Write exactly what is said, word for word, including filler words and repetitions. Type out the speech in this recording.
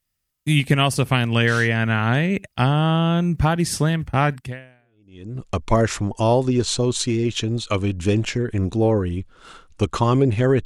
You can also find Larry and I on Potty Slam Podcast. Apart from all the associations of adventure and glory, the common heritage